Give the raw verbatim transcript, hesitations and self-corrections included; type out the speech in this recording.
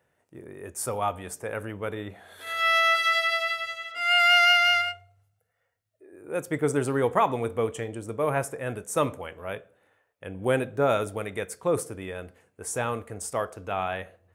It's so obvious to everybody. That's because there's a real problem with bow changes. The bow has to end at some point, right? And when it does, when it gets close to the end, the sound can start to die